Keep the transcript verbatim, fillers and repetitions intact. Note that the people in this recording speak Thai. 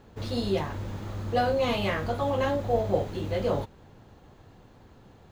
ทีอ่ะแล้วไงอ่ะก็ต้องมานั่งโกหกอีกแล้วเดี๋ยว